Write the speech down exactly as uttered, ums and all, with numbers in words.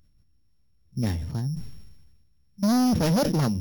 Ngài phán: Ta phải hết lòng